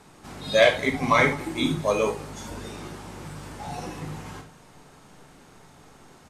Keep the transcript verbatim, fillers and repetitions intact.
that it might be hollow.